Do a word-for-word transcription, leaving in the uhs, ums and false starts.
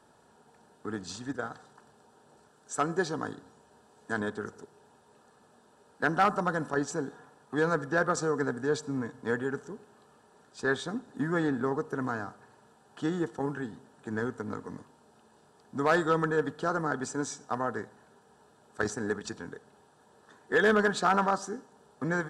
ഒരു ജീവിത സന്ദേശമായി ഞാൻ ഏറ്റെടുത്തു. രണ്ടാമത്തെ മകൻ ഫൈസൽ ഉയർന്ന വിദ്യാഭ്യാസ യോഗ്യത വിദേശത്ത് നിന്ന് നേടിയെടുത്തു. ശേഷം യു എയിൽ ലോകോത്തരമായ കെ ഇ എഫ് ഫൗണ്ടറിക്ക് നേതൃത്വം നൽകുന്നു. ദുബായ് ഗവൺമെൻറ്റിൻ്റെ വിഖ്യാതമായ ബിസിനസ് അവാർഡ് ഫൈസൽ ലഭിച്ചിട്ടുണ്ട്. ഇളയ മകൻ ഷാനവാസ് ഉന്നത